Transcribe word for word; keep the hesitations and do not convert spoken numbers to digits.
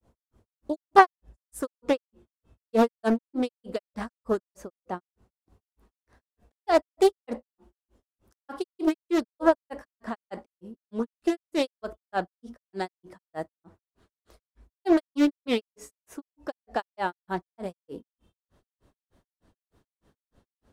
ऊपर सोते यह जमीन में गड्ढा खोद सोता। अति करता बाकी की मृत्यु दो वक्त का खाता थे, मुश्किल से एक वक्त का भी खाना नहीं खाता था। में सूख कर काया हाँचा रह गई।